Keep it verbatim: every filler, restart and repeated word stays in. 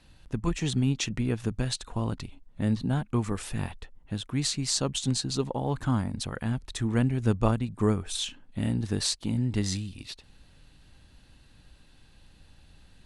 The butcher's meat should be of the best quality, and not over-fat, as greasy substances of all kinds are apt to render the body gross and the skin diseased.